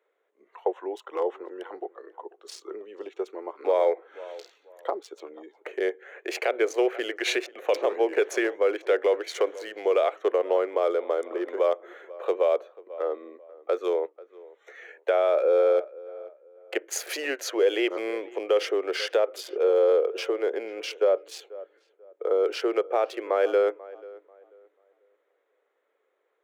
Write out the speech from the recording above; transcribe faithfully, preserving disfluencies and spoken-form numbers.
drauf losgelaufen und mir Hamburg angeguckt. Das, irgendwie will ich das mal machen. Wow. wow. Kam es jetzt noch nie. Okay, ich kann dir so viele Geschichten von Hamburg erzählen, weil ich da, glaube ich, schon sieben oder acht oder neun Mal in meinem Leben war, privat. Ähm, also, da äh, gibt es viel zu erleben. Wunderschöne Stadt, äh, schöne Innenstadt, äh, schöne Partymeile.